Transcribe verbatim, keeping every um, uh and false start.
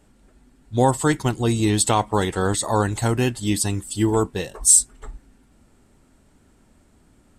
More frequently used operators are encoded using fewer bits.